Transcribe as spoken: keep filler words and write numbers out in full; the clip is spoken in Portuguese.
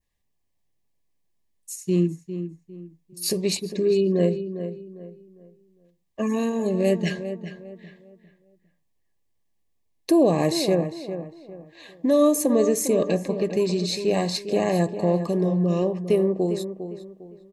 Sim, substituir, né? Ah, é verdade. Tu acha? Nossa, mas assim, ó, é porque tem gente que acha que ah, a Coca normal tem um gosto.